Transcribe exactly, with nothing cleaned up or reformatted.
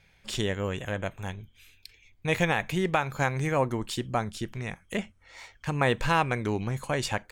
เคเลยอะไรแบบนั้นในขณะที่บางครั้งที่เราดูคลิปบางคลิปเนี่ยเอ๊ะทำไมภาพมันดูไม่ค่อยชัด